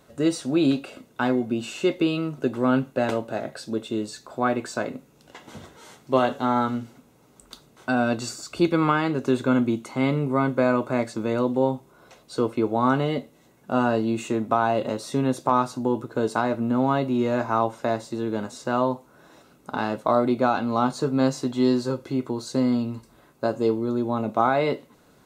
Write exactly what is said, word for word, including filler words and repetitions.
This week, I will be shipping the Grunt Battle Packs, which is quite exciting. But, um, uh, just keep in mind that there's going to be ten Grunt Battle Packs available. So if you want it, uh, you should buy it as soon as possible, because I have no idea how fast these are going to sell. I've already gotten lots of messages of people saying that they really want to buy it.